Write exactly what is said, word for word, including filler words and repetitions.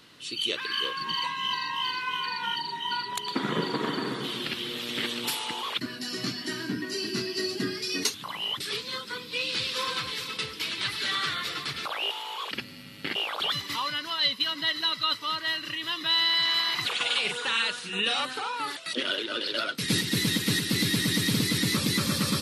psiquiátrico. A una nueva edición de Locos por el Remember. ¿Estás loco?